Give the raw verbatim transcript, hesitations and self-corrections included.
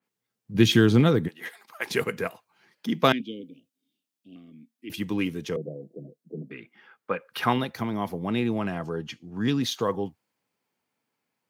this year is another good year to buy Joe Adell. Keep buying Joe Adell um, if you believe that Joe Adell is going to be. But Kelenic coming off a one eighty-one average, really struggled